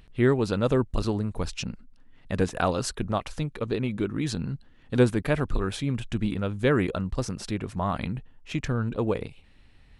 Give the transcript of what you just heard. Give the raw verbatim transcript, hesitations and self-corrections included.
Here was another puzzling question, and as Alice could not think of any good reason, and as the caterpillar seemed to be in a very unpleasant state of mind, she turned away.